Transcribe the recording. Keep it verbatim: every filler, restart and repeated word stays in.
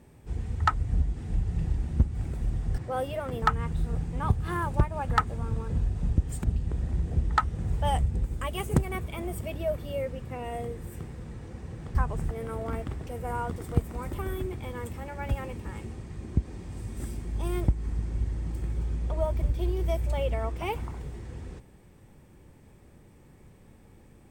Well, you don't need on actual. No, ah, why do I grab the wrong one? But I guess I'm gonna have to end this video here because Cobble's gonna know why. Because I'll just waste more time, and I'm kind of running out of time. And we'll continue this later, okay?